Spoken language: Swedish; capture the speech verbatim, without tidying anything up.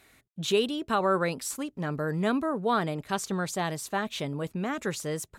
J D Power ranks Sleep Number number one in customer satisfaction with mattresses